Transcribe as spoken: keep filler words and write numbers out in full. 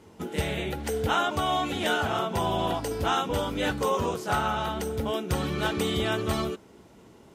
Amo mia, amo, amo mia cosa, oh nonna mia, nonna.